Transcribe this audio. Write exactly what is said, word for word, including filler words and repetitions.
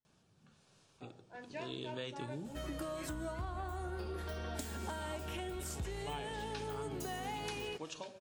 Wil je weten hoe? Sportschool.